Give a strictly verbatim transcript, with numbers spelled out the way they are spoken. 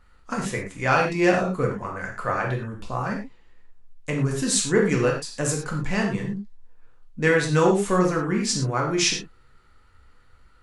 "I think the idea a good one," I cried in reply, "and with this rivulet as a companion, there is no further reason why we should